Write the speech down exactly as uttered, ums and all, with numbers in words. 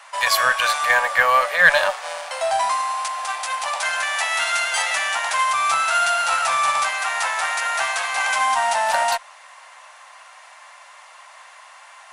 Guess we're just gonna go up here now.